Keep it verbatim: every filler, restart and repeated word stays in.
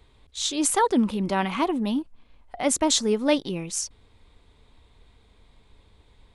She seldom came down ahead of me, especially of late years.